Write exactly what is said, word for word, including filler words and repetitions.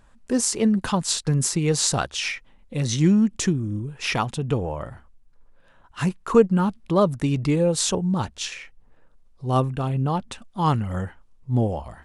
This inconstancy is such as you too shalt adore. I could not love thee, dear, so much, loved I not honour more.